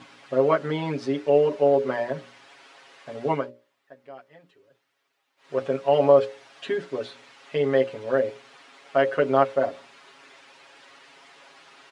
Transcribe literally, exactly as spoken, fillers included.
by what means the old, old man and woman had got into it with an almost toothless haymaking rate, I could not fathom.